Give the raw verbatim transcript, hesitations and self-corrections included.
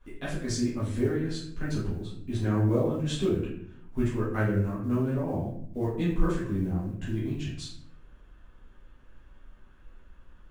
The efficacy of various principles is now well understood, which were either not known at all or imperfectly known to the ancients.